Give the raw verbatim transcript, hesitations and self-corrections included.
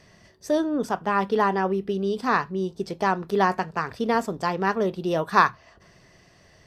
ซึ่งสัปดาห์กีฬานาวีปีนี้ค่ะมีกิจกรรมกีฬาต่างๆที่น่าสนใจมากเลยทีเดียวค่ะ